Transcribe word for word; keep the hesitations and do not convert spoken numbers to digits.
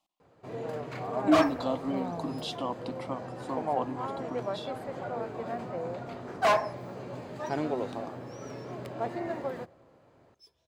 Even the guardrail couldn't stop the truck from falling off the bridge. 가는 걸로 사. 맛있는 걸로.